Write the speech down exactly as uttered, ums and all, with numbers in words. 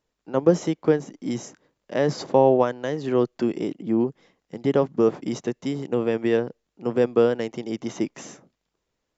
number sequence is S four one nine zero two eight U and date of birth is thirty November November nineteen eighty six